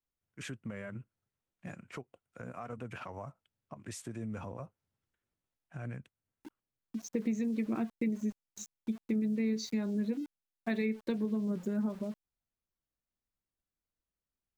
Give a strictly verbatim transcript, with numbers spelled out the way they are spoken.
Üşütmeyen, yani çok e, arada bir hava. Tam istediğim bir hava. Yani İşte bizim gibi Akdeniz ikliminde yaşayanların arayıp da bulamadığı hava.